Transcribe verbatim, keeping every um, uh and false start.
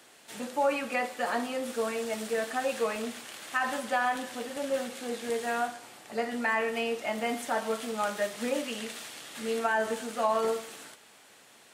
Before you get the onions going and get a curry going, have this done, put it in the refrigerator, let it marinate, and then start working on the gravy. Meanwhile, this is all